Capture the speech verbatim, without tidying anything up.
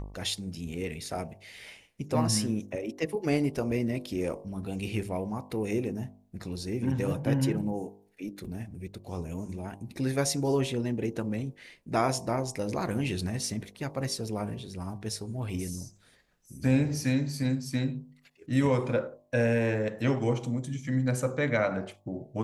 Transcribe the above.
gastando dinheiro, e sabe? Então, Uhum. assim, é, e teve o Manny também, né? Que é uma gangue rival matou ele, né? Inclusive, deu Uhum. até tiro Uhum. no Vito, né? No Vito Corleone lá. Inclusive, a simbologia, eu lembrei também das, das, das laranjas, né? Sempre que apareciam as laranjas lá, uma pessoa morria no, Sim, no sim, sim, sim. E filme. outra, é, eu gosto muito de filmes nessa pegada, tipo,